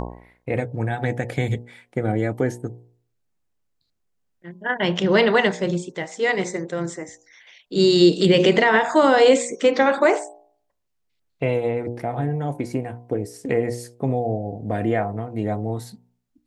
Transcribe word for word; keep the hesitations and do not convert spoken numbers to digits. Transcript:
Era como una meta que, que me había puesto. Ay, qué bueno, bueno, felicitaciones entonces. ¿Y, y de qué trabajo es? ¿Qué trabajo es? Eh, trabajo en una oficina, pues es como variado, ¿no? Digamos.